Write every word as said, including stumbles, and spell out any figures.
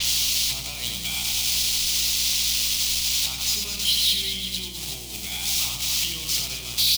竜巻注意情報が発表されました。